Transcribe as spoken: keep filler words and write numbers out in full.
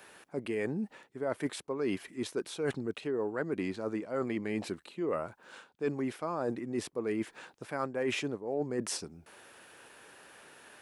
Again, if our fixed belief is that certain material remedies are the only means of cure, then we find in this belief the foundation of all medicine.